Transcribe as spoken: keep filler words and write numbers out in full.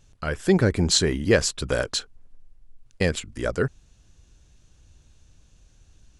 "I think I can say yes to that," answered the other.